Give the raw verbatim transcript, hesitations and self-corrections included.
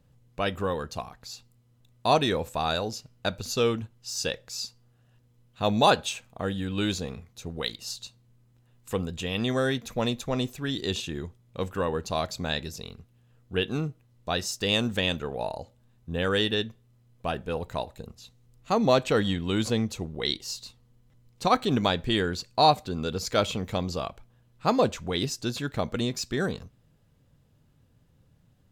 by Grower Talks. Audio Files, Episode six. How much are you losing to waste? From the January twenty twenty-three issue of Grower Talks magazine. Written by Stan Vanderwall. Narrated by Bill Calkins. How much are you losing to waste? Talking to my peers, often the discussion comes up. How much waste does your company experience?